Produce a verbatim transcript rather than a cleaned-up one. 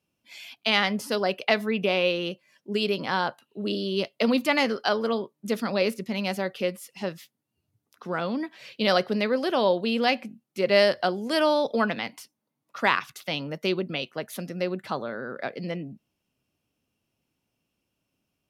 And so like every day leading up, we, and we've done it a little different ways depending as our kids have grown. You know, like when they were little, we like did a, a little ornament craft thing that they would make, like something they would color, and then